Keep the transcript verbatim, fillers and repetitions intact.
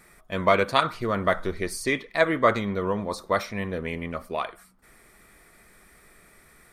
And by the time he went back to his seat, everybody in the room was questioning the meaning of life.